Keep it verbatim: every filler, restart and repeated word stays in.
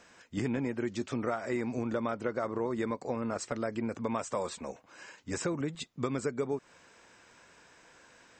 ይህንን የድርጅቱን ራዕይም እውን ለማድረግ አብሮ የመቆምን አስፈላጊነት በማስታወስ ነው። የሰው ልጅ በመዘገበው